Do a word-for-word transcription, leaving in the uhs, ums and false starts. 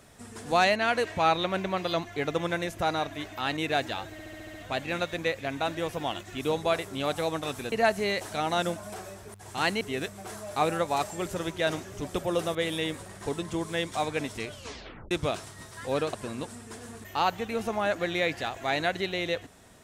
Wayanad parliament മണ്ഡലം ഇടതുമുന്നണി സ്ഥാനാർത്ഥി ആനി രാജ പര്യടനത്തിന്റെ രണ്ടാം ദിവസമാണ് തിരുവമ്പാടി നിയോജക മണ്ഡലത്തിൽ. ആനി രാജയെ കാണാനും ആനിയത് അവരുടെ വാക്കുകൾ ശ്രവിക്കാനും ചുട്ടുപൊള്ളുന്ന വെയിലിനെയും കൊടും ചൂടിനെയും അവഗണിച്ച് പേർ ഓരോ നിന്നു. ആദ്യ ദിവസമായ വെള്ളിയാഴ്ച വയനാട് ജില്ലയിലെ